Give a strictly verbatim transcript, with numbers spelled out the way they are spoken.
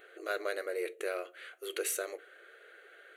már majdnem elérte az utasszámok